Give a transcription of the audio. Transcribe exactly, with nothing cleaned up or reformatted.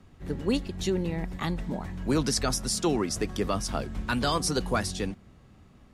The Week Junior, and more. We'll discuss the stories that give us hope and answer the question,